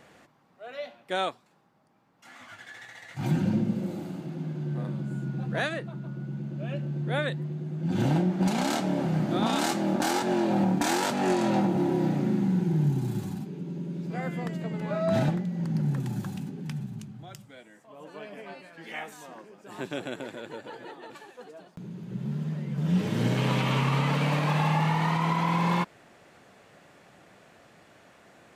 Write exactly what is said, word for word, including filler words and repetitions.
Ready? Go. Rev it. Ready? Rev it. Uh. Styrofoam's coming out. Much better. Smells like it has two thousand miles.